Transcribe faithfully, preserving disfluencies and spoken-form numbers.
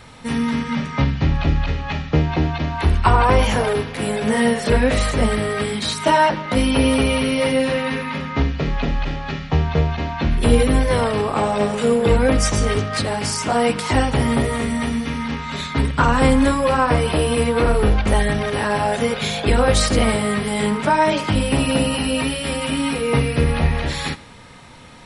I hope you never finish that beer. You know all the words did just like heaven. I know why he wrote them. Now that you're standing right here.